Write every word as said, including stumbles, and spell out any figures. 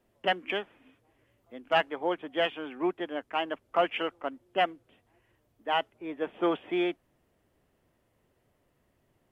contemptuous. In fact, the whole suggestion is rooted in a kind of cultural contempt that is associated